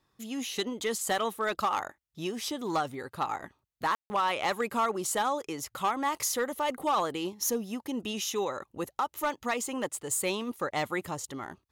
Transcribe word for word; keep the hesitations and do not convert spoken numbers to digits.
You shouldn't just settle for a car. You should love your car. That's why every car we sell is CarMax certified quality, so you can be sure with upfront pricing that's the same for every customer.